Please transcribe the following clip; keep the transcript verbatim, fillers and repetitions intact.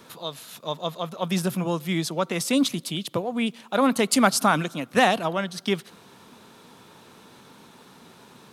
of, of, of, of these different worldviews, what they essentially teach. But what we, I don't want to take too much time looking at that. I want to just give